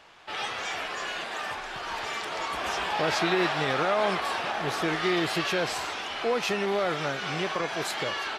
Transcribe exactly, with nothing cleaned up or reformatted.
Последний раунд. И Сергею сейчас очень важно не пропускать.